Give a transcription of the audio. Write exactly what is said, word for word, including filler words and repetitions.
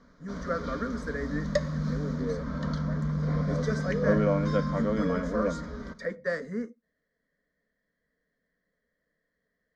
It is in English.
use you as my real estate agent, they wouldn't do something else, right? It's just like that. You will first take that hit.